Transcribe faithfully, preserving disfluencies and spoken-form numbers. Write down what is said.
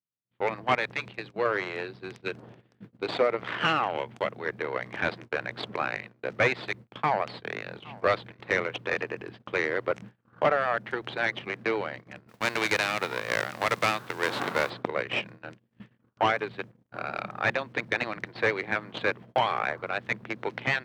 Well, and what I think his worry is, is that the sort of how of what we're doing hasn't been explained. The basic policy, as Rusk and Taylor stated it, is clear, but what are our troops actually doing? And when do we get out of there? And what about the risk of escalation? And why does it... Uh, I don't think anyone can say we haven't said why, but I think people can